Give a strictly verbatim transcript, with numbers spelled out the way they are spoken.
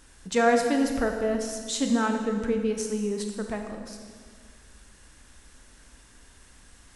Jars for this purpose should not have been previously used for pickles.